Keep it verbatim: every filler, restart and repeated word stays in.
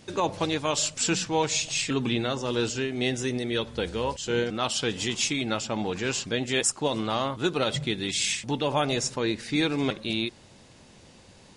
Ponieważ przyszłość Lublina zależy między innymi od tego, czy nasze dzieci i nasza młodzież będzie skłonna wybrać kiedyś budowanie swoich firm i